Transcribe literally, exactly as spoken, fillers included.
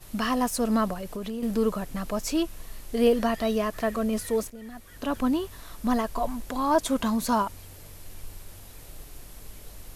बालासोरमा भएको रेल दुर्घटनापछि रेलबाट यात्रा गर्ने सोचले मात्र पनि मलाई कम्प छुटाउँछ।